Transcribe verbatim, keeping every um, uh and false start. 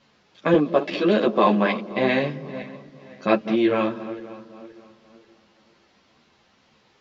I am particular about my Air Karthira.